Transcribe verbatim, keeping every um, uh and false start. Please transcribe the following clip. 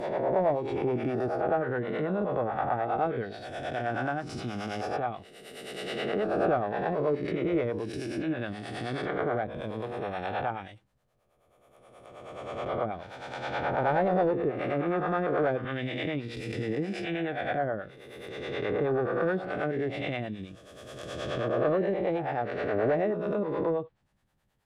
All would be discovered in the book by others that have not seen myself. If so, I hope to be able to see them and to correct them before I die. Well, I hope if any of my brethren think there is any of error, they will first understand me, so that they have read the book